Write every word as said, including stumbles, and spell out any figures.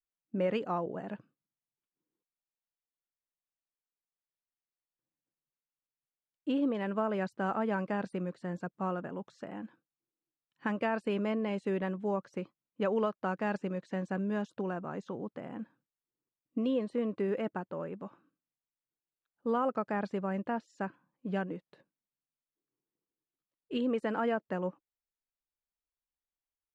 Mary Auer. Ihminen valjastaa ajan kärsimyksensä palvelukseen. Hän kärsii menneisyyden vuoksi ja ulottaa kärsimyksensä myös tulevaisuuteen. Niin syntyy epätoivo. Lalka kärsi vain tässä ja nyt. Ihmisen ajattelu